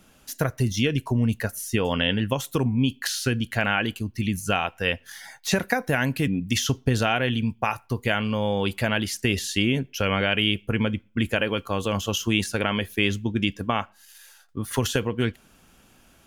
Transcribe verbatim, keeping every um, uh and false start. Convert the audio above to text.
strategia di comunicazione, nel vostro mix di canali che utilizzate, cercate anche di soppesare l'impatto che hanno i canali stessi? Cioè magari prima di pubblicare qualcosa, non so, su Instagram e Facebook dite ma forse è proprio il